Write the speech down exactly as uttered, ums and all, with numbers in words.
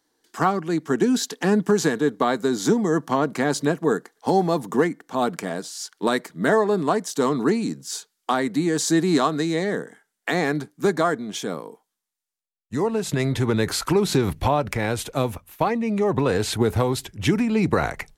Proudly produced and presented by the Zoomer Podcast Network, home of great podcasts like Marilyn Lightstone Reads, Idea City on the Air, and The Garden Show. You're listening to an exclusive podcast of Finding Your Bliss with host Judy Liebrack.